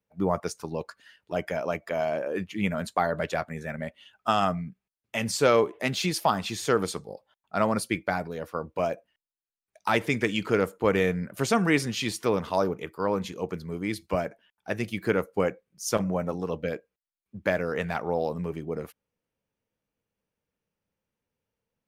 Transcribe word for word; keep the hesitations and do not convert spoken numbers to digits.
we want this to look like uh, like uh, you know, inspired by Japanese anime. Um, and so and she's fine. She's serviceable. I don't want to speak badly of her, but I think that you could have put in, for some reason, she's still in Hollywood It Girl and she opens movies, but I think you could have put someone a little bit better in that role and the movie would have